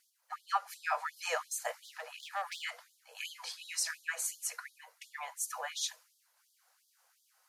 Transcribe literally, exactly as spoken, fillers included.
Help V O reveals that even if you read the end user license agreement during installation,